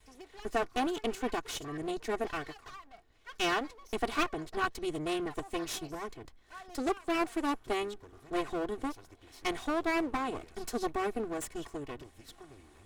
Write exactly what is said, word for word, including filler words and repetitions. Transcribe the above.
without any introduction in the nature of an article, and, if it happened not to be the name of the thing she wanted, to look round for that thing, lay hold of it, and hold on by it until the bargain was concluded.